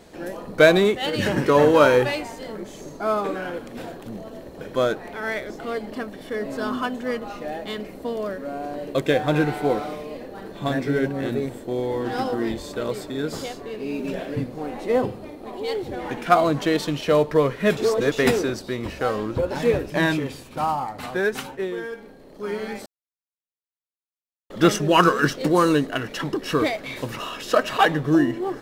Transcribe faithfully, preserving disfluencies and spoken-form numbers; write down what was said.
Benny, Benny, go away. Oh, right. But... Alright, record temperature. It's one hundred four. Okay, one hundred four. one hundred four degrees Celsius. eighty-three point two. The Kyle and Jason show prohibits their faces being showed. And this is... Please. This water is boiling at a temperature of such high degree